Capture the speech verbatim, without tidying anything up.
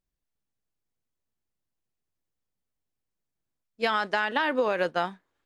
Ya derler bu arada.